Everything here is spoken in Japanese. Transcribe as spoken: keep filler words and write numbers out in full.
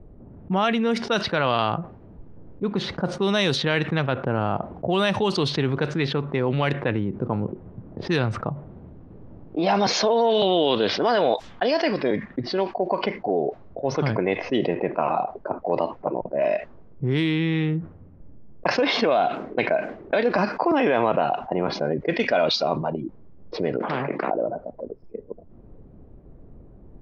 周りの人たちからは、よく活動内容知られてなかったら、校内放送してる部活でしょって思われたりとかもしてたんですか？いや、まあそうです。まあでも、ありがたいことに、うちの高校は結構放送局熱入れてた学校だったので、はい、へー。そういう意味では、なんか、割と学校内ではまだありましたね。出てからはちょっとあんまり知名度というか、あれはなかったですけど。はい